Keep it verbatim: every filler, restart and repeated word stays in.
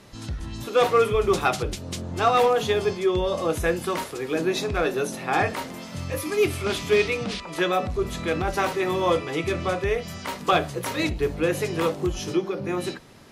So that's what is going to happen. Now I want to share with you a sense of realization that I just had. It's very frustrating जब आप कुछ करना चाहते हो और नहीं कर पाते, but it's very depressing जब आप कुछ शुरू करते हो